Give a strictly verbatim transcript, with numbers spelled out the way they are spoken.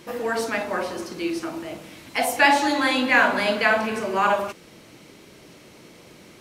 Force my horses to do something, especially laying down. Laying down takes a lot of